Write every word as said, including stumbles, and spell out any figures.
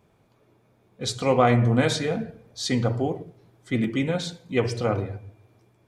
Es troba a Indonèsia, Singapur, Filipines i Austràlia.